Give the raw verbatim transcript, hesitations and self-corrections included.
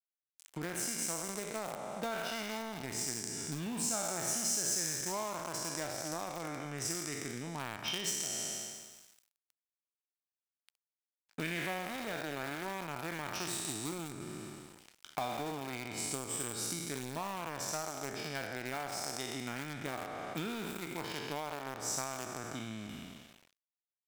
Curățiți, s-au vindecat, dar cei nu găsesc. Nu s-a găsit să se întoarcă, să dea slavă la Dumnezeu decât numai acesta. În Evanghelia de la Ioan avem acest cuvânt al Domnului Hristos rostit în marea sa rugăciune adverească de dinaintea înfricoșătoarelor sale pătimiri.